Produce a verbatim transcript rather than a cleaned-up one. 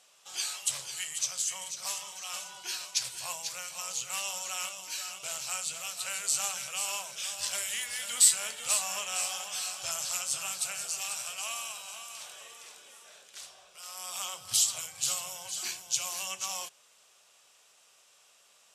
توی جسوکارم که فارغ از نارم به حضرت زهرا خیلی دوست دارم به حضرت زهرا حسین جان جانا